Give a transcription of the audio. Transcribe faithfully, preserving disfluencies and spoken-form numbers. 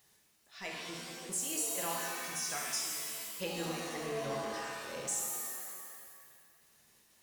heightened frequencies, it also can start to pave the way for new neural pathways.